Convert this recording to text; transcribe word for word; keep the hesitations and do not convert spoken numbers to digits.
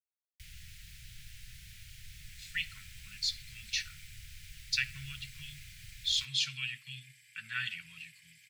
Three components of culture: technological, sociological, and ideological.